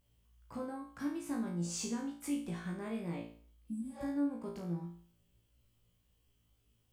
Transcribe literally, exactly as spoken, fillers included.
この神様にしがみついて離れない、頼むことの